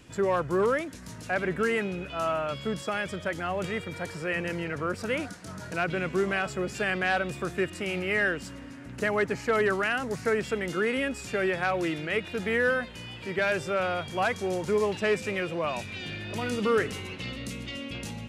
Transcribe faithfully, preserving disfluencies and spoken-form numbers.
To our brewery. I have a degree in uh, food science and technology from Texas A and M University, and I've been a brewmaster with Sam Adams for fifteen years. Can't wait to show you around. We'll show you some ingredients, show you how we make the beer. If you guys uh, like, we'll do a little tasting as well. Come on in the brewery.